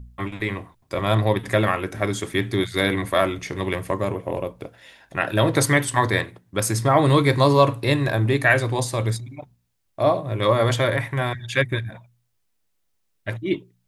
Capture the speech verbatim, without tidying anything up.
عاملينه تمام. هو بيتكلم عن الاتحاد السوفيتي وازاي المفاعل تشيرنوبل انفجر والحوارات ده. انا لو انت سمعته اسمعه تاني، بس اسمعه من وجهة نظر ان امريكا عايزه توصل رساله. اه اللي هو يا باشا احنا شايف. اكيد.